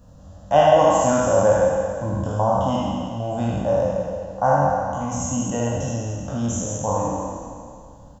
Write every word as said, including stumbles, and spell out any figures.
And what sense of it with the market moving at unprecedented pace and volume?